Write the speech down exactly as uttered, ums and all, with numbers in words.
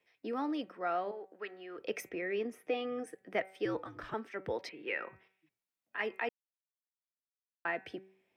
You only grow when you experience things that feel uncomfortable to you. I, I why people